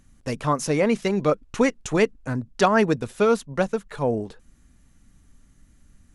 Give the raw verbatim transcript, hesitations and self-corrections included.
They can't say anything but twit twit and die with the first breath of cold.